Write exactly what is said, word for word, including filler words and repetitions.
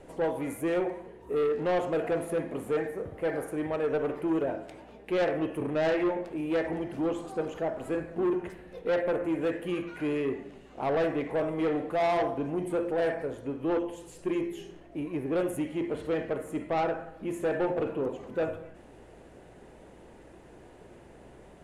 Futebol de Viseu, nós marcamos sempre presente, quer na cerimónia de abertura, quer no torneio, e é com muito gosto que estamos cá presente, porque é a partir daqui que, além da economia local, de muitos atletas de, de outros distritos e, e de grandes equipas que vêm participar, isso é bom para todos. Portanto,